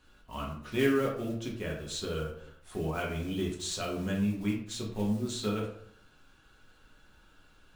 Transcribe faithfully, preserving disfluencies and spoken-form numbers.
I'm clearer altogether, sir, for having lived so many weeks upon the surf.